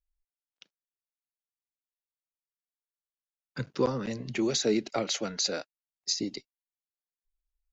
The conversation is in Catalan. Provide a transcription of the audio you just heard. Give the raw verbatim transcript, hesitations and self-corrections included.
Actualment juga cedit al Swansea City.